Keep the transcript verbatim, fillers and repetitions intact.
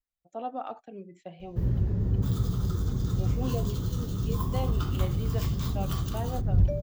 الطلبة أكتر ما بتفهّموا. وفي مدرسين جدًا لذيذة في الشرح، مش عايزة أفهّمها.